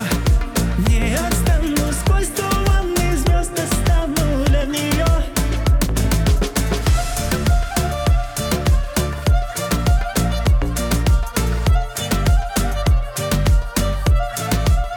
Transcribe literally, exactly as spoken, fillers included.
Не отстану, сквозь туманный звезд достану для нее.